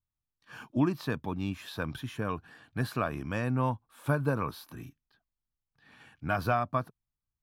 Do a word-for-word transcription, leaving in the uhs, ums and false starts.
Ulice, po níž jsem přišel, nesla jméno Federal Street. Na západ